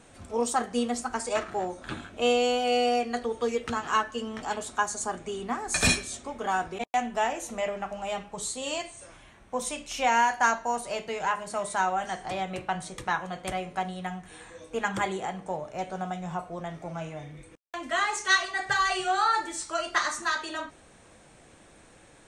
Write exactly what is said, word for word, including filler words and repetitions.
Puro sardinas na kasi ako. Eh, natutuyot na ang aking ano sa kasa sardinas. Diyos ko, grabe. Ayan guys, meron ako ngayon pusit. Pusit siya. Tapos, ito yung aking sausawan. At ayan, may pansit pa ako natira yung kaninang tinanghalian ko. Ito naman yung hapunan ko ngayon. Ayan guys, kain na tayo. Diyos ko, itaas natin ang